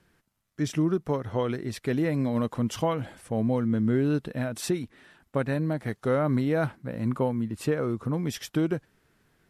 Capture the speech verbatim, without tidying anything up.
besluttet på at holde eskaleringen under kontrol. Formålet med mødet er at se, hvordan man kan gøre mere, hvad angår militær og økonomisk støtte,